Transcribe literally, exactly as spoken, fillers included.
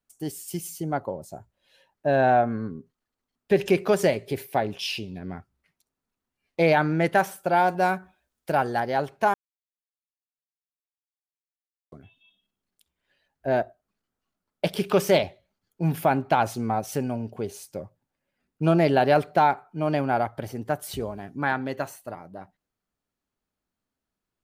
stessissima cosa. Um, perché cos'è che fa il cinema? È a metà strada tra la realtà uh, e che cos'è un fantasma se non questo? Non è la realtà, non è una rappresentazione, ma è a metà strada.